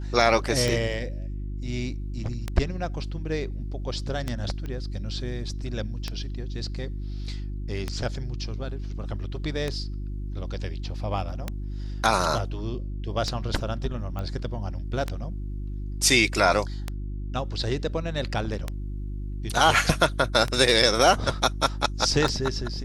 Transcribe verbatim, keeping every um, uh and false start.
Claro que eh, sí. Y, y tiene una costumbre un poco extraña en Asturias, que no se estila en muchos sitios, y es que eh, se hacen muchos bares. Pues, por ejemplo, tú pides lo que te he dicho, fabada, ¿no? Ah. O sea, tú, tú vas a un restaurante y lo normal es que te pongan un plato, ¿no? Sí, claro. No, pues allí te ponen el caldero. Ah, ¿de verdad? Sí, sí, sí, sí.